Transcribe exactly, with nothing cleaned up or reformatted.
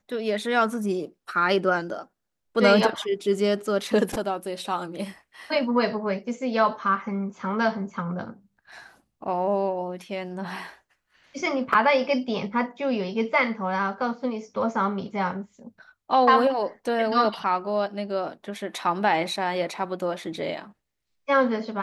就也是要自己爬一段的，不对，能就要是直接坐车坐到最上面。会不会不会，就是要爬很长的很长的，哦，天呐，就是你爬到一个点，它就有一个站头，然后告诉你是多少米这样子。哦，我它有，对，我有很多米爬过那个，就是长白山，也差不多是这样。这样子是吧？